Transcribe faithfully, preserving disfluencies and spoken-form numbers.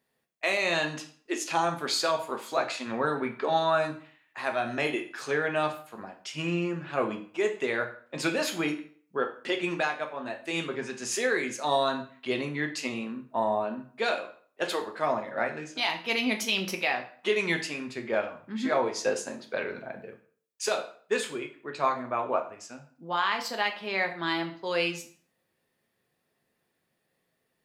And it's time for self-reflection. Where are we going? Have I made it clear enough for my team? How do we get there? And so this week, we're picking back up on that theme because it's a series on getting your team on go. That's what we're calling it, right, Lisa? Yeah, getting your team to go. Getting your team to go. Mm-hmm. She always says things better than I do. So this week, we're talking about what, Lisa? Why should I care if my employees